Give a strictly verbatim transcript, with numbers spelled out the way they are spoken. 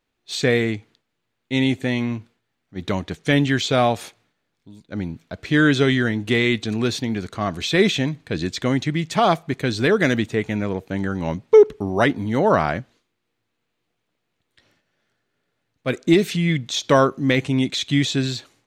say anything. I mean, don't defend yourself. I mean, appear as though you're engaged and listening to the conversation, because it's going to be tough, because they're going to be taking their little finger and going boop right in your eye. But if you start making excuses